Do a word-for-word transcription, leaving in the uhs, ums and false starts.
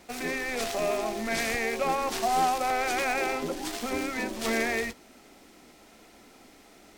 Little maid of Holland, who is waiting.